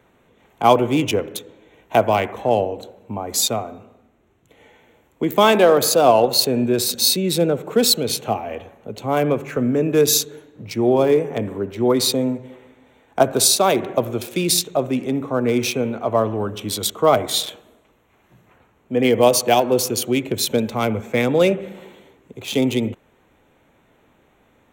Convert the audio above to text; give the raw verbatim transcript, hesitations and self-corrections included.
Out of Egypt have I called my son. We find ourselves in this season of Christmastide, a time of tremendous joy and rejoicing at the sight of the feast of the incarnation of our Lord Jesus Christ. Many of us, doubtless, this week have spent time with family, exchanging